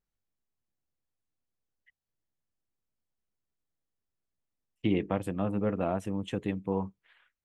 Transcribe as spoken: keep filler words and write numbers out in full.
Sí, parce, no, es verdad, hace mucho tiempo.